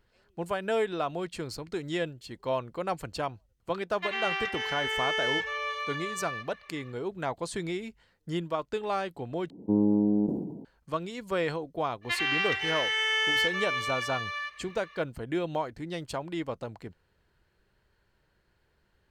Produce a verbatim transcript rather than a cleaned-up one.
Một vài nơi là môi trường sống tự nhiên chỉ còn có năm phần trăm và người ta vẫn đang tiếp tục khai phá tại Úc. Tôi nghĩ rằng bất kỳ người Úc nào có suy nghĩ, nhìn vào tương lai của môi và nghĩ về hậu quả của sự biến đổi khí hậu cũng sẽ nhận ra rằng chúng ta cần phải đưa mọi thứ nhanh chóng đi vào tầm kiểm